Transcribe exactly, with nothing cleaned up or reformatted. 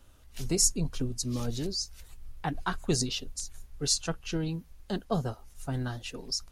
This includes mergers and acquisitions, restructuring, and other financials.